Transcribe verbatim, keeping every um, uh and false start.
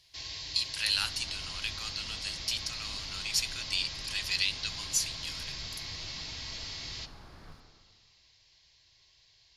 I prelati d'onore godono del titolo onorifico di Reverendo Monsignore.